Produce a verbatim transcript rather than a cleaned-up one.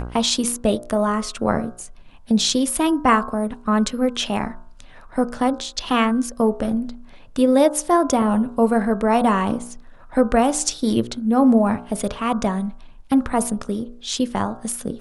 as she spake the last words, and she sank backward onto her chair. Her clenched hands opened. The lids fell down over her bright eyes. Her breast heaved no more as it had done, and presently she fell asleep.